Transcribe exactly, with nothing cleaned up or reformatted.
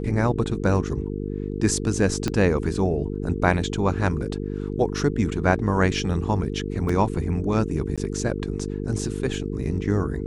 King Albert of Belgium, dispossessed today of his all and banished to a hamlet, what tribute of admiration and homage can we offer him worthy of his acceptance and sufficiently enduring?